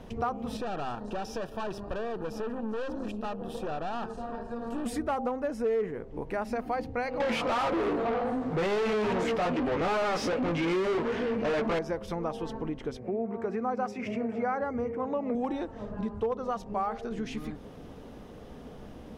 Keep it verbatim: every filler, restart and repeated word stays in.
Estado do Ceará, que a Cefaz prega, seja o mesmo Estado do Ceará que um cidadão deseja, porque a Cefaz prega um Estado bem, um Estado de bonança, com dinheiro é, para a execução das suas políticas públicas, e nós assistimos diariamente uma lamúria de todas as pastas justificando